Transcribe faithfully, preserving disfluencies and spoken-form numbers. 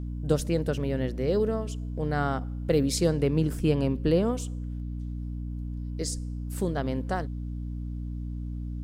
doscientos millones de euros, una previsión de mil cien empleos. Es fundamental.